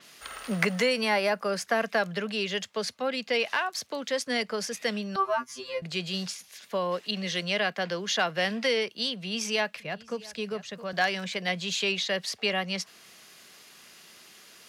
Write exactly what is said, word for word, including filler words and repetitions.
Gdynia jako startup drugiej Rzeczpospolitej, a współczesny ekosystem innowacji jak dziedzictwo inżyniera Tadeusza Wendy i wizja Kwiatkowskiego przekładają się na dzisiejsze wspieranie